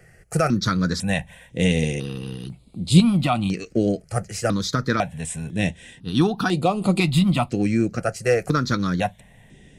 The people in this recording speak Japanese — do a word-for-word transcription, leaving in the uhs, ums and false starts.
九段ちゃんがですね、えー、神社に、を、た、あの、仕立てられてですね、妖怪願掛け神社という形で、九段ちゃんがやって、